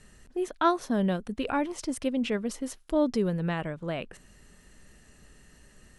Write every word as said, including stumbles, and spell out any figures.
Please also note that the artist has given Jervis his full due in the matter of legs.